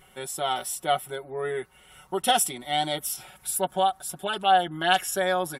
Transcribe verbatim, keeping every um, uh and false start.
this uh, stuff that we're we're testing, and it's supplied by Max Sales